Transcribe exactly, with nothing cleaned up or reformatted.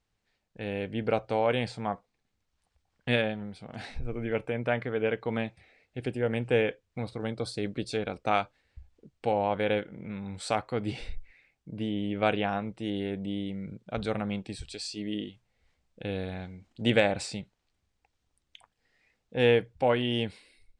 eh, vibratoria, insomma, eh, insomma, è stato divertente anche vedere come effettivamente uno strumento semplice in realtà può avere un sacco di, di varianti e di aggiornamenti successivi eh, diversi. E poi